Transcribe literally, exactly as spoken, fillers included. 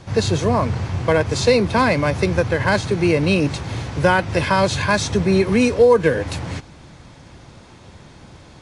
This is wrong. But at the same time, I think that there has to be a need that the House has to be reordered.